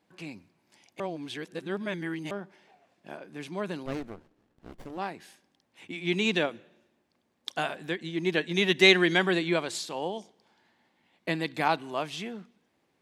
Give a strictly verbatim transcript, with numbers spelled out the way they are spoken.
working. Homes are, they're remembering uh, there's more than labor to life. You, you need a uh, there, you need a you need a day to remember that you have a soul and that God loves you